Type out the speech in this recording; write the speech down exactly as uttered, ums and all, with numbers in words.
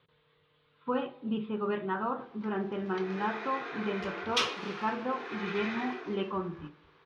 Fue vicegobernador durante el mandato del Doctor Ricardo Guillermo Leconte.